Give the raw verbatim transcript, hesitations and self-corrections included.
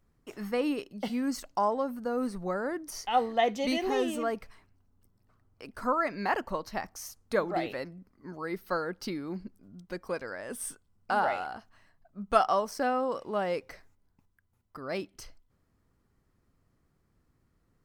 They used all of those words allegedly because, like, current medical texts don't right. even refer to the clitoris. Uh, right. But also, like, great.